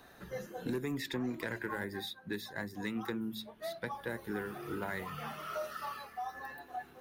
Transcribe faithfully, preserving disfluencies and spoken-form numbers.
Livingston characterizes this as Lincoln's spectacular lie.